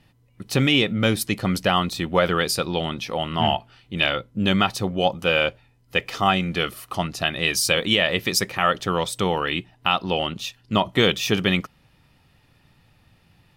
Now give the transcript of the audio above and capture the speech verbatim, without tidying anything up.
to me, it mostly comes down to whether it's at launch or not. Mm. You know, no matter what the the kind of content is. So yeah, if it's a character or story at launch, not good. Should have been. Inc-